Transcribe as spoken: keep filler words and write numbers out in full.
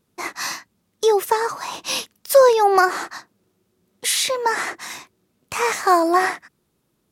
有发挥作用吗？是吗？太好了。